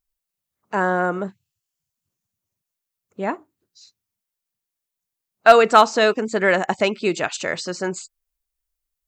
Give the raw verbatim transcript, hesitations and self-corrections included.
Um, yeah. Oh, it's also considered a, a thank you gesture. So since